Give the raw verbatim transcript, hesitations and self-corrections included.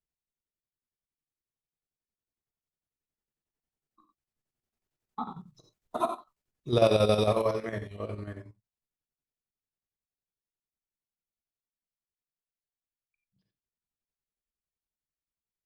لا لا لا لا، هو ألماني، هو ألماني.